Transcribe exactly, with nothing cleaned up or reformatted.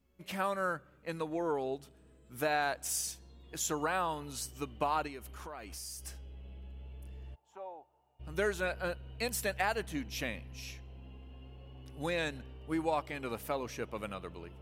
encounter in the world that surrounds the body of Christ. So there's an instant attitude change when we walk into the fellowship of another believer.